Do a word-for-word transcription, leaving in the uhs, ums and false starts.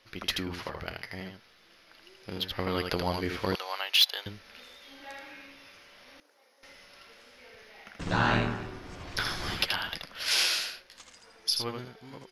Be too far back, right? It was probably like the one before the one I just did. Nine. Oh my god. So what,